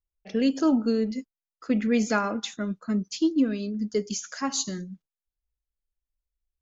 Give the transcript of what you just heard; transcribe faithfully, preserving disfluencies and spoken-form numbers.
little good could result from continuing the discussion.